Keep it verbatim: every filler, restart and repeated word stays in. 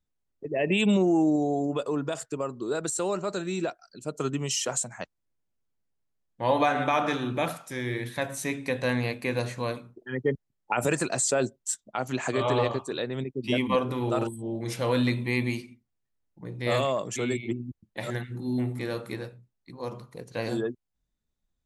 القديم و- والبخت برضو. لا بس هو الفتره دي، لا الفتره دي مش احسن حاجه. ما هو بعد بعد البخت خد سكة تانية كده شوية. يعني كان عفاريت الاسفلت، عارف الحاجات اللي هي كانت اه، الانمي اللي كانت في جامده. برضو طرش. مش هقول لك بيبي، واللي هي اه مش هقول لك في بيه. احنا نجوم كده وكده، دي برضو كانت رايقة.